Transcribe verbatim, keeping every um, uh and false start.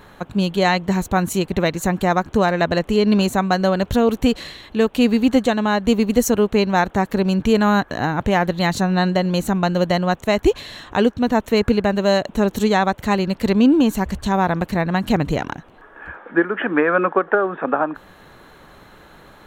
මියගේ එක් දහස් පන්සියයකට වැඩි සංඛ්‍යාවක් තුවාල ලැබලා තියෙන්නේ. මේ සම්බන්ධ වන ප්‍රවෘත්ති ලෝකයේ විවිධ ජනමාධ්‍ය විවිධ ස්වරූපයෙන් වාර්තා කරමින් තියෙනවා. අපේ ආදරණීය ආශානන් දැන් මේ සම්බන්ධව දැනුවත්ව ඇති. අලුත්ම තත්ත්වයේ පිළිබඳව තොරතුරු යාවත් කාලීන කරමින් මේ සාකච්ඡාව ආරම්භ කරන්න මම කැමතියි. අමල් දිල්ලුක්ෂ මේ වෙනකොට සඳහන්